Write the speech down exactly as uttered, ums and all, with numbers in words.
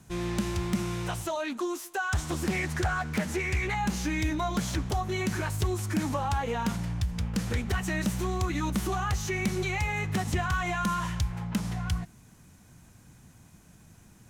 Та соль густа, что зреет крокодилем жимом, шиповник красу скрывая, предательствуют слаще негодяя.